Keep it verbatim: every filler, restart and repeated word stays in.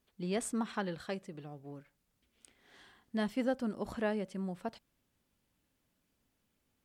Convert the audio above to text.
ليسمح للخيط بالعبور. نافذة أخرى يتم فتح